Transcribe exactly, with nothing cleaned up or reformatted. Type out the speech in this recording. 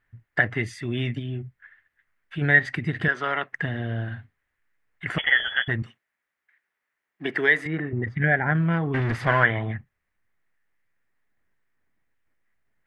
بتاعت السويدي. في مدارس كتير كده ظهرت آه، الفترة اللي فاتت دي، بتوازي الثانوية العامة والصنايع يعني.